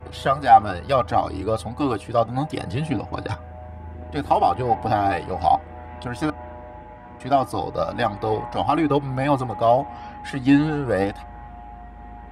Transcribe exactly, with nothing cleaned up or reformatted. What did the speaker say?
商家们要找一个从各个渠道都能点进去的货架，这个淘宝就不太友好。就是现在渠道走的量都转化率都没有这么高，是因为